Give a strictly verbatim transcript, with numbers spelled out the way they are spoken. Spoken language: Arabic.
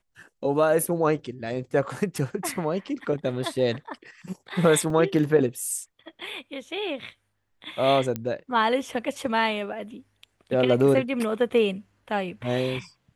وبقى اسمه مايكل، يعني انت كنت قلت مايكل كنت همشيلك. هو اسمه مايكل فيليبس. يا شيخ. اه صدق. معلش ما كانتش معايا بقى دي. دي كده يلا دورك. كسبني بنقطتين. طيب. ماشي.